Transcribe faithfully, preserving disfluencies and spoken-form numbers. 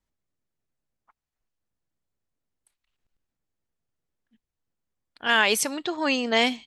Ah, isso é muito ruim, né?